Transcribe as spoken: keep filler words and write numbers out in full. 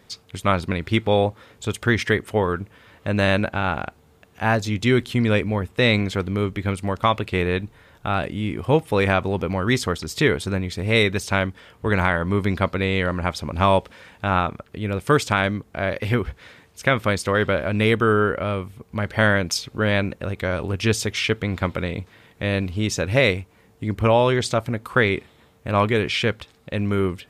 there's not as many people, so it's pretty straightforward. And then uh, as you do accumulate more things, or the move becomes more complicated, uh, you hopefully have a little bit more resources too. So then you say, hey, this time we're going to hire a moving company, or I'm going to have someone help. Um, you know, the first time, uh, it, it's kind of a funny story, but a neighbor of my parents ran like a logistics shipping company, and he said, hey, you can put all your stuff in a crate and I'll get it shipped and moved